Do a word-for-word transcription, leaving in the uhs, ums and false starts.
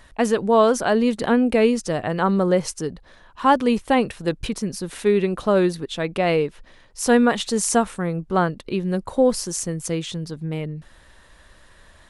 As it was, I lived ungazed at and unmolested, hardly thanked for the pittance of food and clothes which I gave. So much does suffering blunt even the coarsest sensations of men.